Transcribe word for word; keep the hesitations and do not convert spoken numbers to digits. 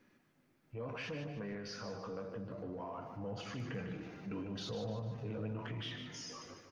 Yorkshire players have collected the award most frequently, doing so on eleven occasions.